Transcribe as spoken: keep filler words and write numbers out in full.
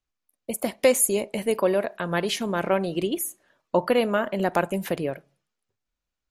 Esta especie es de color amarillo marrón y gris o crema en la parte inferior.